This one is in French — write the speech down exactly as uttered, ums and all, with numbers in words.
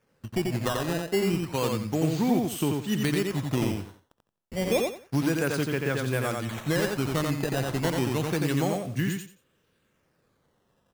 Bonjour, Sophie Benedetto. Vous êtes la secrétaire générale du S N E S, le syndicat national des enseignements du